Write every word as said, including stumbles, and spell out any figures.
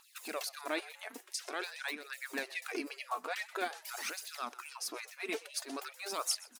В Кировском районе Центральная районная библиотека имени Магаренко торжественно открыла свои двери после модернизации.